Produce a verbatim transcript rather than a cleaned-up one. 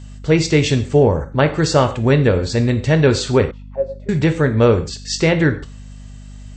PlayStation four, Microsoft Windows and Nintendo Switch has two different modes, standard